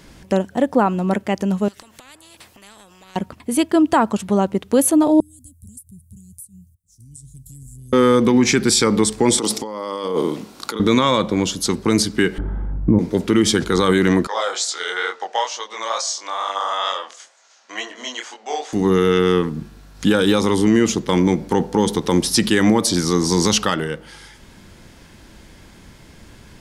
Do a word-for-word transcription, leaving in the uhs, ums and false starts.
рекламно-маркетингової компанії «Неомарк», з яким також була підписана угода про співпрацю. Чому захотів долучитися до спонсорства кардинала, тому що це, в принципі, ну, повторюся, як казав Юрій Миколайович, це попавши один раз на міні-футбол, я, я зрозумів, що там ну, про, просто там стільки емоцій зашкалює.